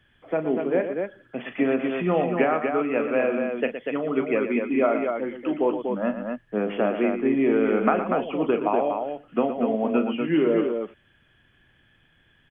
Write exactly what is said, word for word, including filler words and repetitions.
Ça nous prête, parce que si on regarde, là, il y avait une section là, qui avait été ajoutée au bâtiment. Euh, ça avait été euh, mal construit au départ. Donc, on a dû... Euh,